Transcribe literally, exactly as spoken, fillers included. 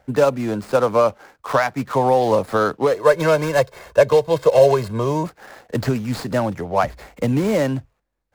W instead of a crappy Corolla for, right, right, you know what I mean? Like, that goalpost will always move until you sit down with your wife. And then